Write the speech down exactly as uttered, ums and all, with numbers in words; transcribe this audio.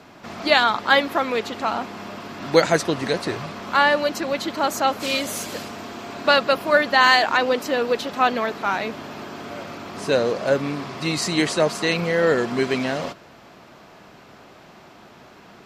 Yeah, I'm from Wichita. What high school did you go to? I went to Wichita Southeast, but before that, I went to Wichita North High. So, um, do you see yourself staying here or moving out?